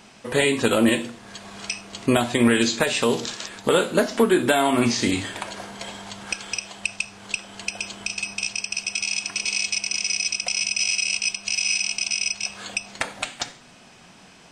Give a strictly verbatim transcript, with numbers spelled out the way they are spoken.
painted on it, nothing really special, but let's put it down and see.